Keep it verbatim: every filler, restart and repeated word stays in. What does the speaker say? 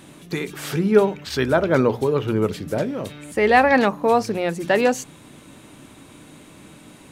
¿Este frío se largan los Juegos Universitarios? Se largan los Juegos Universitarios